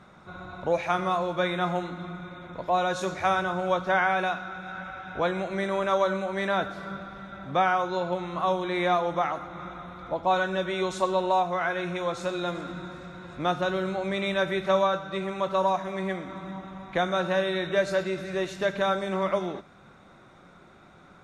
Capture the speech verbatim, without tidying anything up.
رحماء بينهم. وقال سبحانه وتعالى: والمؤمنون والمؤمنات بعضهم أولياء بعض. وقال النبي صلى الله عليه وسلم: مثل المؤمنين في توادهم وتراحمهم كمثل الجسد إذا اشتكى منه عضو